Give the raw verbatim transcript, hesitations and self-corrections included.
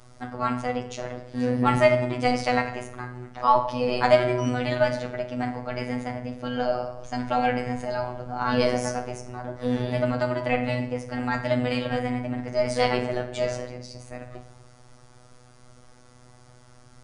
మనకు one side ఇచ్చాడు, one side ఏంటంటే జస్ట్ అలాగా తీసుకున్నాను అనమాట. ఓకే, అదేవిధంగా మిడిల్ వచ్చేటప్పటికి మనకు ఒక డిజైన్స్ అనేది ఫుల్ సన్ఫ్లవర్ డిజైన్స్ ఎలా ఉంటుందో ఆ డిజైన్స్ లాగా తీసుకున్నారు. ఇంకా మొత్తం కూడా థ్రెడ్ వీవింగ్ తీసుకుని మధ్యలో మిడిల్ వైజ్ అనేది మనకి జస్ట్ ఫిలప్ చేస్తారు.